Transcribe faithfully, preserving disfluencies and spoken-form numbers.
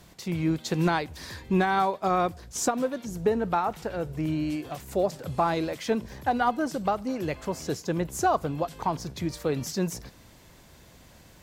to you tonight. Now, uh, some of it has been about uh, the uh, forced by-election and others about the electoral system itself and what constitutes, for instance,